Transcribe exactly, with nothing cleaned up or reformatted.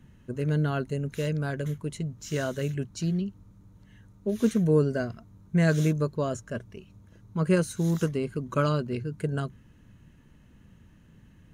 ਤੇ ਮੈਂ ਨਾਲ ਦੇ ਨੂੰ ਕਿਹਾ ਮੈਡਮ ਕੁਛ ਜ਼ਿਆਦਾ ਹੀ ਲੁੱਚੀ ਨਹੀਂ। ਉਹ ਕੁਛ ਬੋਲਦਾ, ਮੈਂ ਅਗਲੀ ਬਕਵਾਸ ਕਰਤੀ। ਮੈਂ ਕਿਹਾ ਸੂਟ ਦੇਖ, ਗਲਾ ਦੇਖ ਕਿੰਨਾ